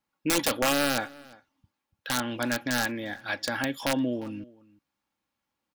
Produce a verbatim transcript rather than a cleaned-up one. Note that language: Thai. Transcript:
เนื่องจากว่าทางพนักงานเนี่ยอาจจะให้ข้อมูล